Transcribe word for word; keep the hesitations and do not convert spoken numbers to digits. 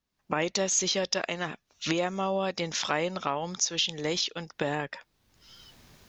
Weiter sicherte eine Wehrmauer den freien Raum zwischen Lech und Berg.